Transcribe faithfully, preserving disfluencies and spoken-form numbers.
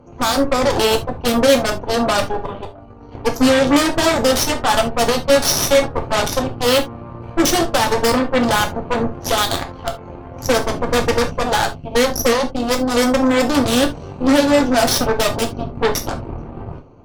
स्थान पर एक केंद्रीय मंत्री मौजूद रहे। इस योजना का उद्देश्य पारंपरिक शिल्प कौशल के कुशल कारीगरों को लाभ पहुंचाना था। स्वतंत्रता दिवस पर लाभ की वजह से पीएम नरेंद्र मोदी ने यह योजना शुरू करने की घोषणा की।